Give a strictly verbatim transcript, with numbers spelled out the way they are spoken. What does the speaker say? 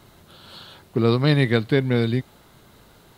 Quella domenica, al termine dell'incontro,